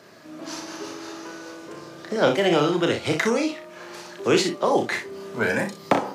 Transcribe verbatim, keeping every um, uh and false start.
Yeah, I'm getting a little bit of hickory. Or is it oak? Really?